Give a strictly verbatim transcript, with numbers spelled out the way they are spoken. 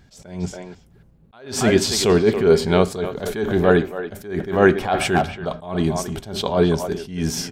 things. I just think I it's just so ridiculous, you know. It's like I feel like we've already, I feel like they've already captured the audience, the potential audience that he's